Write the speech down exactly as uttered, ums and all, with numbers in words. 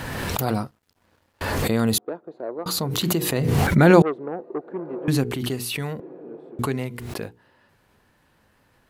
Voilà. Et on espère que ça va avoir son petit effet. Malheureusement, aucune des deux applications ne se connecte